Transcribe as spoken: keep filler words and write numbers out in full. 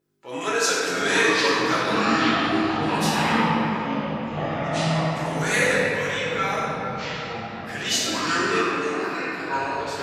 본문에서 교회의 효과는 교회의 머리가 그리스도를